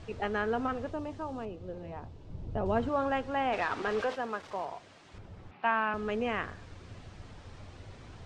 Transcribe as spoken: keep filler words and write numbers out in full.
ติดอันนั้นแล้วมันก็จะไม่เข้ามาอีกเลยอ่ะแต่ว่าช่วงแรกๆอ่ะมันก็จะมาเกาะตามไหมเนี่ย